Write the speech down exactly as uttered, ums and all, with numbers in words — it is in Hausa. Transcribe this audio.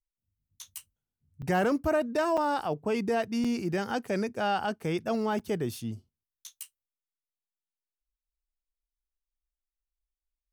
Garin farar dawa akwai daɗi idan aka niƙa aka yi ɗan wake da shi.